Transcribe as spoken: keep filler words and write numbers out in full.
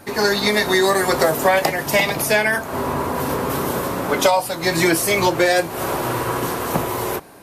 Particular unit we ordered with our front entertainment center, which also gives you a single bed.